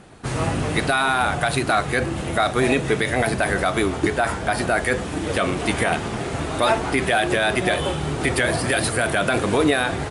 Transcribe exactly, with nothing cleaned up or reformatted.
Kita kasih target K P U, ini B P K kasih target K P U, kita kasih target jam tiga. Kalau tidak ada tidak tidak tidak segera datang gemboknya,